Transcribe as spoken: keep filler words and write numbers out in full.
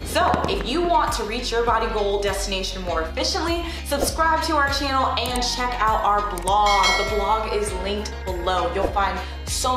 So if you want to reach your body goal destination more efficiently, subscribe to our channel and check out our blog. The blog is linked below. You'll find so